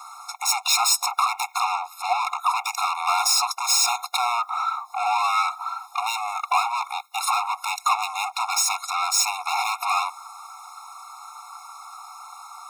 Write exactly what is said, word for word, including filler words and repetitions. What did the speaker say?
Is it just a critical form, a critical mass of the sector, or, I mean, I would, if I would be coming into the sector and seeing the headline,